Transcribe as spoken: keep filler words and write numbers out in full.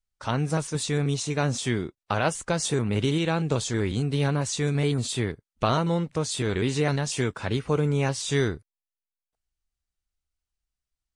カンザス州、ミシガン州、アラスカ州、メリーランド州、インディアナ州、メイン州、バーモント州、ルイジアナ州、カリフォルニア州。